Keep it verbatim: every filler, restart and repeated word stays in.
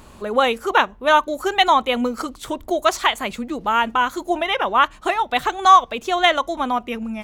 เลยเว้ยคือแบบเวลากูขึ้นไปนอนเตียงมึงคือชุดกูก็ใส่ใส่ชุดอยู่บ้านปะคือกูไม่ได้แบบว่าเฮ้ยออกไปข้างนอกไปเที่ยวเล่นแล้วกูมานอนเตียงมึงไง